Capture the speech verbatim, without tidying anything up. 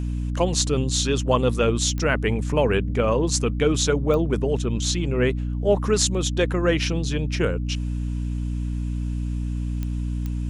Constance is one of those strapping florid girls that go so well with autumn scenery or Christmas decorations in church.